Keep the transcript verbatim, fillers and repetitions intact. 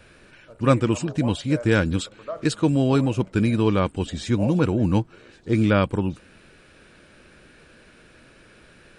Durante los últimos siete años es como hemos obtenido la posición número uno en la producción